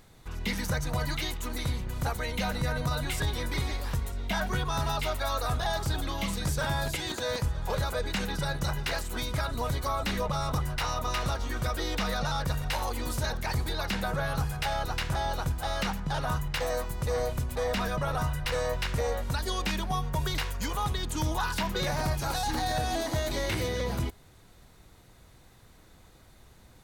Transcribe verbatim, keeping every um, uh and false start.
If you sexy when you give to me, I bring out the animal you sing in me. Every man has a girl that makes him lose his senses, eh? Oh yeah, baby, to the center. Yes, we can only call me Obama. I'm a large, you can be my Elijah. Oh, you said, can you be like Cinderella? Ella, Ella, Ella, Ella. Eh, eh, eh, my umbrella. Eh, eh. Now you be the one for me. You don't need to ask for me. Yeah, that's you.